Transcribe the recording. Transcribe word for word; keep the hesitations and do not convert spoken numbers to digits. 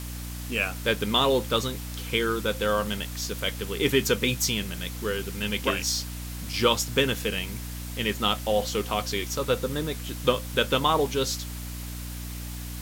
Yeah. That the model doesn't care that there are mimics, effectively. If it's a Batesian mimic, where the mimic right. is just benefiting, and it's not also toxic, so that the mimic, the, that the model just